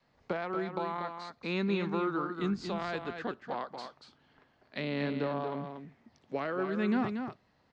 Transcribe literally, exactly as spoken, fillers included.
battery box and the inverter inside the truck box, and um, wire everything up.